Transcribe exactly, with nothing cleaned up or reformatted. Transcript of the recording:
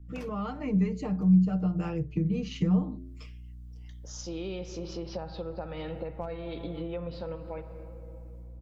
Primo anno invece ha cominciato ad andare più liscio? Sì, sì, sì, sì, assolutamente. Poi io mi sono un po'